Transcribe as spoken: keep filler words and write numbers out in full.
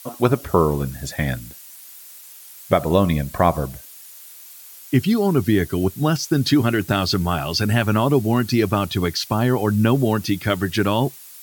with a pearl in his hand. Babylonian proverb. If you own a vehicle with less than two hundred thousand miles and have an auto warranty about to expire or no warranty coverage at all,